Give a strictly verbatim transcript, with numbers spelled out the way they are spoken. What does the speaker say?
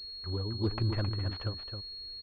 dwell with contempt and